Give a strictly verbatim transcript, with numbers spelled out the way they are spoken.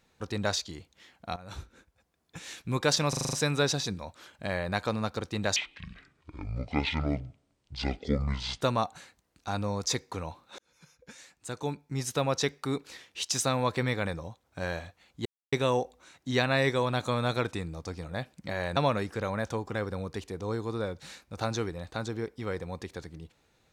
ルティンらしきあの昔の宣材写真の、えー、中野中ルティンらしき昔の雑魚水玉あのチェックの雑魚水玉チェック七三分けメガネの、えー、笑顔嫌な笑顔中野中ルティンの時のね、えー、生のイクラをねトークライブで持ってきてどういうことだよの誕生日でね誕生日祝いで持ってきた時に